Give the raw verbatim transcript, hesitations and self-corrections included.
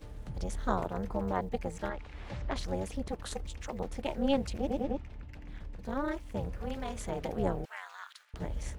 It is hard on Comrade Bickersdyke, especially as he took such trouble to get me into it. But I think we may say that we are well out of place.